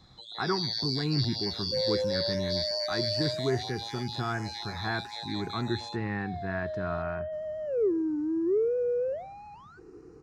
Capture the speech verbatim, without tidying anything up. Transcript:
I don't blame people for voicing their opinions. I just wish that sometimes, perhaps, you would understand that, uh...